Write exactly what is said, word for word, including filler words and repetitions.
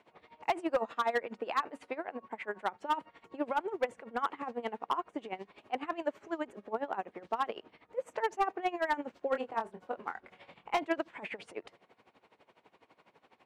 As you go higher into the atmosphere and the pressure drops off, you run the risk of not having enough oxygen and having the fluids boil out of your body. This starts happening around the forty thousand foot mark. Enter the pressure suit.